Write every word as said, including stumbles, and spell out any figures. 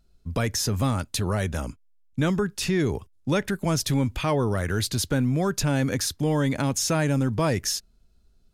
Bike Savant to ride them. Number two, Lectric wants to empower riders to spend more time exploring outside on their bikes.